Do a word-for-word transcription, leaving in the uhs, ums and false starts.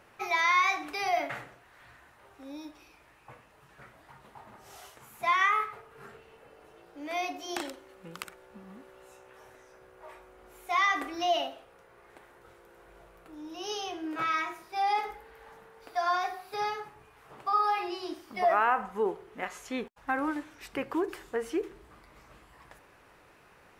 Salade. Ça me dit. Sablé. Limace. Sauce. Police. Bravo, merci. Allô, je t'écoute, vas-y.